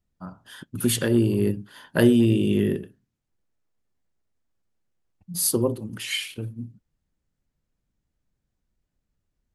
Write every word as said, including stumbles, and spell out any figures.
آه. مفيش اي اي بس برضه مش